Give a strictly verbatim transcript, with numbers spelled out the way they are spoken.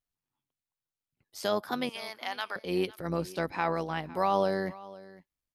So coming in at number eight for most star power Reliant Brawler,